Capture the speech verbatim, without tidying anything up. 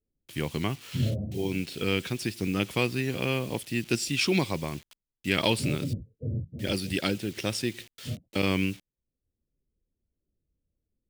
wie auch immer. Ja. Und äh, kannst dich dann da quasi äh, auf die, das ist die Schumacherbahn, die ja außen ist. Ja, also die alte Klassik. Ähm,